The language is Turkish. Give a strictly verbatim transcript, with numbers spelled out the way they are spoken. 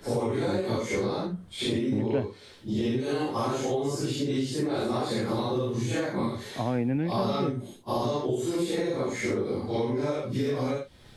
Formula yapıyor lan. Şey bu. Yeni dönem araç olması bir şey değiştirmez. Ne yapacak? Kanalda duracak mı? Aynen öyle. Adam, adam oturup şeyle kapışıyordu. Formula bir araç